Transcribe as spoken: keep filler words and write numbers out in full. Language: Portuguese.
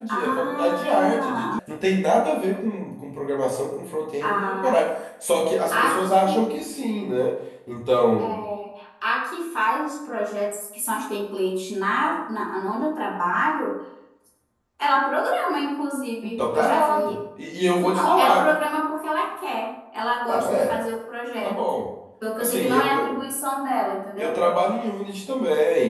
é faculdade de arte. De, não tem nada a ver com, com programação, com front-end. Ah. Só que as pessoas aqui, acham que sim, né? Então... É, a que faz os projetos que são as templates na, na, onde eu trabalho, ela programa, inclusive. Então, tá. E, e eu vou te falar. Ela programa porque ela quer. Ela gosta ah, é. de fazer o projeto. Tá bom. Porque assim, não é a atribuição dela, entendeu? Eu trabalho em Unity também.